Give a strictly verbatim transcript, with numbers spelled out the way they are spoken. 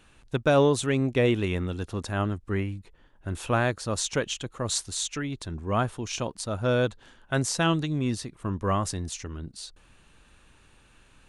The bells ring gaily in the little town of Brieg, and flags are stretched across the street, and rifle shots are heard, and sounding music from brass instruments.